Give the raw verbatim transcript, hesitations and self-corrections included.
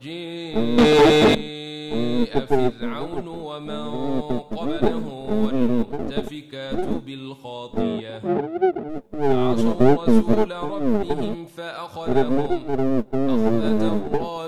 جيء فرعون ومن قبله والمؤتفكات بالخاطية فعصوا رسول ربهم فأخذهم أخذة